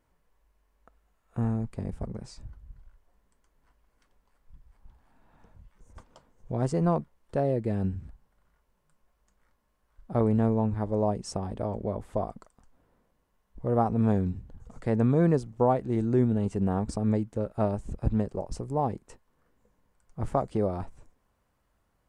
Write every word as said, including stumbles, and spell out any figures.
Uh, okay, fuck this. Why is it not day again? Oh, we no longer have a light side. Oh, well, fuck. What about the moon? Okay, the moon is brightly illuminated now because I made the Earth emit lots of light. Oh, fuck you, Earth.